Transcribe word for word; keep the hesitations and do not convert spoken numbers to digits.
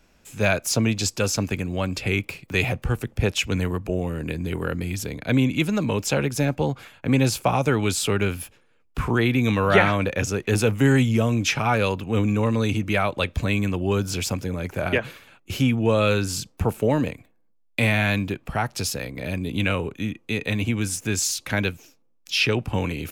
that somebody just does something in one take. They had perfect pitch when they were born and they were amazing. I mean, even the Mozart example, I mean, his father was sort of parading him around yeah. as a as a very young child when normally he'd be out like playing in the woods or something like that. Yeah. He was performing and practicing, and, you know, and he was this kind of show pony